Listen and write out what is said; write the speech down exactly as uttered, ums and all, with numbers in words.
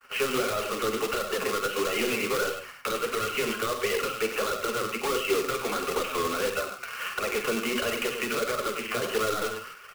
Això és legal sota el diputat de Ribes de Sura i Onívores per les declaracions que va fer respecte a la desarticulació del comando Barceloneta. En aquest sentit, ha dit que ha escrit una carta al fiscal general